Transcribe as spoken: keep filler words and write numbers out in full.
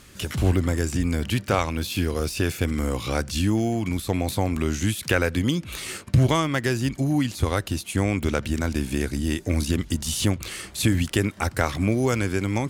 Pour le magazine du Tarn sur C F M Radio, nous sommes ensemble jusqu'à la demi pour un magazine où il sera question de la Biennale des Verriers onzième édition ce week-end à Carmaux, un événement